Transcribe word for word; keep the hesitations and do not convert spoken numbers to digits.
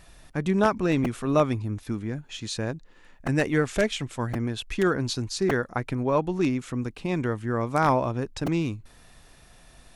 "I do not blame you for loving him, Thuvia," she said, "and that your affection for him is pure and sincere I can well believe from the candor of your avowal of it to me."